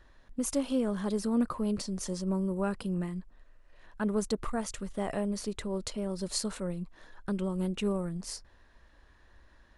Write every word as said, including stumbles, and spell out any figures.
Mister Hale had his own acquaintances among the working men, and was depressed with their earnestly told tales of suffering and long endurance.